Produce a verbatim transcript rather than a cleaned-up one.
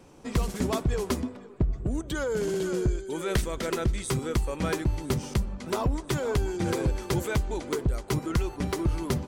Oude, ouve fa cannabis, ouve fa mal couche. Na oude, ouve pogweda kodolo gogoro.